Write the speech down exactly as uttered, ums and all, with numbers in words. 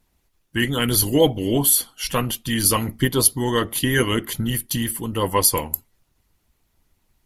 Wegen eines Rohrbruchs stand die Sankt Petersburger Kehre knietief unter Wasser.